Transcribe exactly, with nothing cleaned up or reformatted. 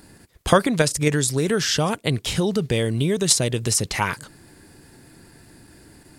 Park investigators later shot and killed a bear near the site of this attack.